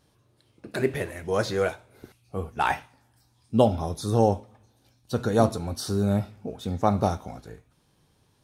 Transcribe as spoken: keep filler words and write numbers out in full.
跟你骗的，无少啦。好，来，弄好之后，这个要怎么吃呢？我先放大看一下。